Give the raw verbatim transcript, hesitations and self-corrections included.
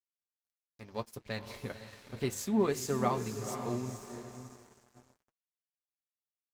And what's the plan here? Okay, Suho is surrounding his own